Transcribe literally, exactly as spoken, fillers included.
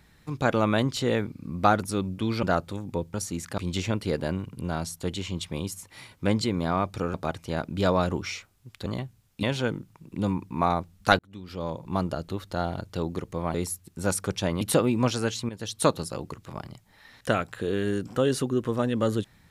W parlamencie bardzo dużo mandatów, bo rosyjska pięćdziesiąt jeden na sto dziesięć miejsc będzie miała partia Białaruś. To nie? Nie, że no, ma tak dużo mandatów, ta, te ugrupowanie jest zaskoczenie. I, co, I może zacznijmy też, co to za ugrupowanie? Tak, to jest ugrupowanie bardzo